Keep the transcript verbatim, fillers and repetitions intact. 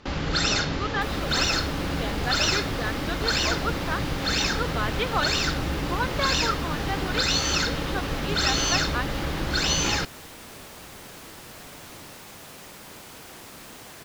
দুটোটার সময় ব্যাঙ্গালোরের যানজটের অবস্থা এত বাজে হয়, ঘন্টার পর ঘন্টা ধরে এইসব এই রাস্তায় আসে।